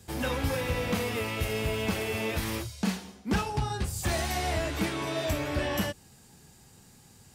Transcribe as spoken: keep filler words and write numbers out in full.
No way. No one said you were